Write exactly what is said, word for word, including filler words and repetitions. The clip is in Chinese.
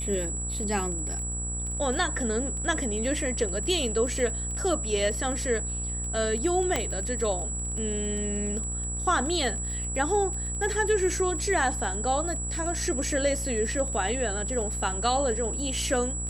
是是这样子的。哦，那可能那肯定就是整个电影都是特别像是呃优美的这种嗯画面。然后那他就是说挚爱梵高，那他是不是类似于是还原了这种梵高的这种一生，